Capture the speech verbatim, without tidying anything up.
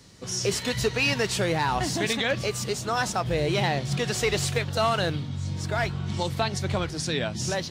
It's good to be in the treehouse. Feeling good? It's it's nice up here, yeah. It's good to see the script on and it's great. Well, thanks for coming to see us. Pleasure.